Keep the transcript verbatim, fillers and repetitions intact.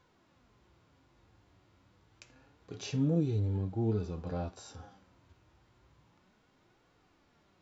почему я не могу разобраться